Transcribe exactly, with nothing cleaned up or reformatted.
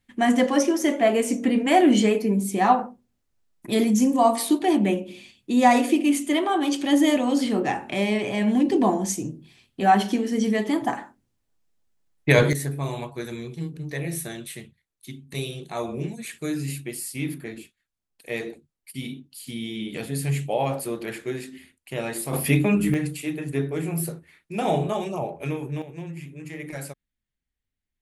Mas depois que você pega esse primeiro jeito inicial, ele desenvolve super bem. E aí fica extremamente prazeroso jogar. É, é muito bom, assim. Eu acho que você devia tentar. Pior que você falou uma coisa muito interessante, que tem algumas coisas específicas é, que, que às vezes são esportes, outras coisas, que elas só ficam divertidas depois de um... cer- Não, não, não. Eu não, não, não, di- não diria que é